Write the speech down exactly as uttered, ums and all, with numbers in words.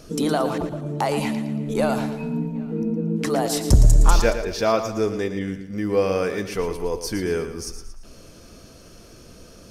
D-Lo, ayy, yeah, clutch. Shout, shout out to them, their new new uh, intro as well too. It was